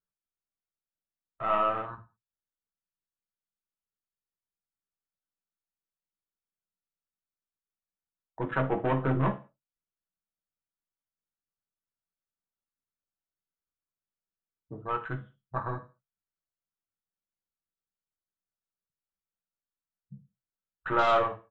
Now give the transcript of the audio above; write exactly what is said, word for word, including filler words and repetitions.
Ah, con chapopotes, ¿no? Los baches. Ajá. Claro.